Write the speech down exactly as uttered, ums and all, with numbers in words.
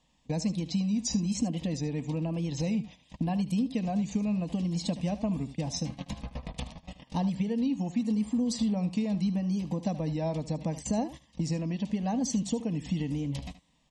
gasankehitriny tsy nisy nandritra izay iray volana mahery izay na nidinika na ny fiaonana nataony minisitra Piat amin'ireo mpiasa. Any ivelany voafidin'ny filoha Sri Lanka andimany Gotabaya Rajapaksa izay nametra-pialana sy nitsoaka ny firenena.